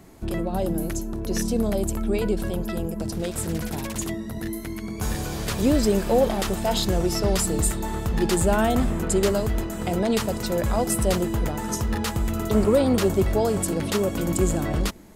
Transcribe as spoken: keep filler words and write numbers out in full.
environment to stimulate creative thinking that makes an impact. Using all our professional resources, we design, develop and manufacture outstanding products, ingrained with the quality of European design